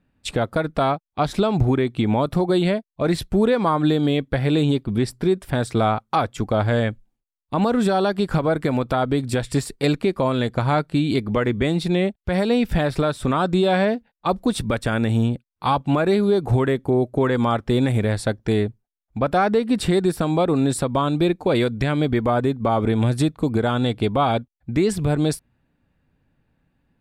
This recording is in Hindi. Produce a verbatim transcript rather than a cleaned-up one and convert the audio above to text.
याचिकाकर्ता असलम भूरे की मौत हो गई है और इस पूरे मामले में पहले ही एक विस्तृत फैसला आ चुका है। अमर उजाला की खबर के मुताबिक जस्टिस एल के कौल ने कहा कि एक बड़ी बेंच ने पहले ही फैसला सुना दिया है, अब कुछ बचा नहीं, आप मरे हुए घोड़े को कोड़े मारते नहीं रह सकते। बता दें कि छह दिसंबर उन्नीस सौ बानवे को अयोध्या में विवादित बाबरी मस्जिद को गिराने के बाद देश भर में